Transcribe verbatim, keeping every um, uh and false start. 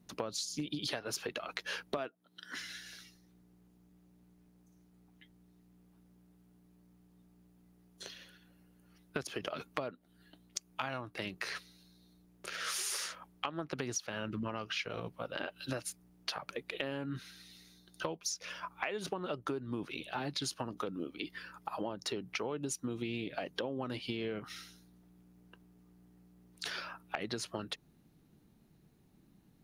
but yeah, let's play Doc. But let's play Doc. But I don't think I'm not the biggest fan of the Monarch show, but that, that's topic and hopes. I just want a good movie. I just want a good movie. I want to enjoy this movie. I don't want to hear. I just want to